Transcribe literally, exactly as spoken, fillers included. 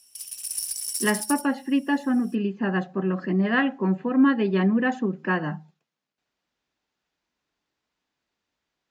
Las papas fritas son utilizadas por lo general con forma de llanura surcada.